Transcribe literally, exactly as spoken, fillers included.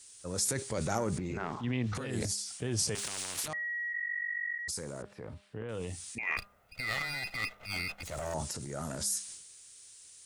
realistic, but that would be. No. You mean Biz? Biz say almost. No. Say that too. Really? At all, to be honest.